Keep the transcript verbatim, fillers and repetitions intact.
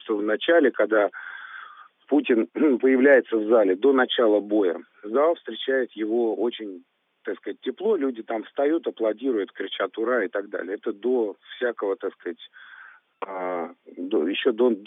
в начале, когда Путин появляется в зале до начала боя, зал встречает его очень, так сказать, тепло, люди там встают, аплодируют, кричат «Ура!» и так далее. Это до всякого, так сказать, до, еще до,